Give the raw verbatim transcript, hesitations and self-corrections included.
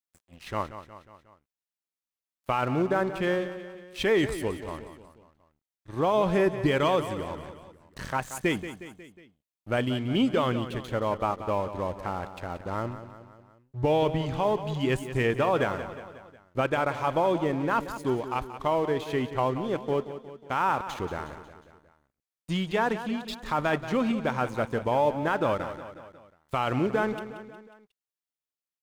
ایشان فرمودند که شیخ سلطان، راه درازی آمد، خسته ای، ولی میدانی که چرا بغداد را ترک کردم؟ بابی ها بی استعدادند و در هوای نفس و افکار شیطانی خود غرق شدند. دیگر هیچ توجهی به حضرت باب ندارند. فرمودند